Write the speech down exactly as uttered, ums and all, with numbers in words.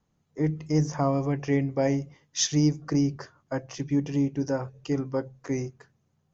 It is however drained by Shreve Creek, a tributary to the Killbuck Creek.